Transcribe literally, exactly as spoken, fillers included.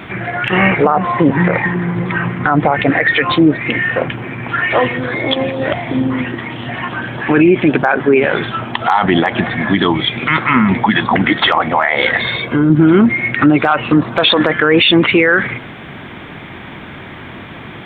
Lots pizza. I'm talking extra cheese pizza. What do you think about Guido's? I'll be liking some Guido's. Mm-mm, Guido's gonna get you on your ass. Mm-hmm. And they got some special decorations here.